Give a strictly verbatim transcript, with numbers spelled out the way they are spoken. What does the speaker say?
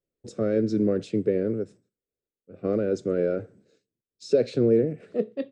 times in marching band with, with Hannah as my uh, section leader.